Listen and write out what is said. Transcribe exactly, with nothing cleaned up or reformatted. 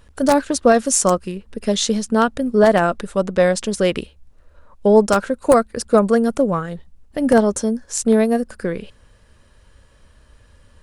The doctor's wife is sulky because she has not been let out before the barrister's lady. Old Doctor Cork is grumbling at the wine, and Guttleton sneering at the cookery.